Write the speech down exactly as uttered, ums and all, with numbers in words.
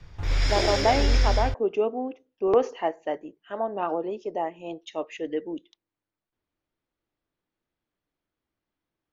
و منبع این خبر کجا بود؟ درست حدس زدید، همان مقاله‌ای که در هند چاپ شده بود.